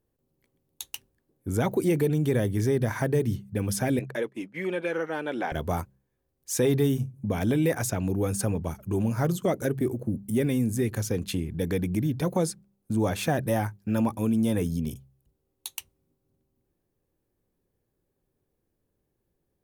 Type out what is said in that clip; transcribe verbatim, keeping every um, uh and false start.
Za ku iya ganin giragizai da hadari da misalin ƙarfe biyu na daren ranar Laraba. Sai dai ba lallai a samu ruwan sama ba domin har zuwa ƙarfe uku yanayin zai kasance daga digiri takwas zuwa sha ɗaya na ma'aunin yanayi ne.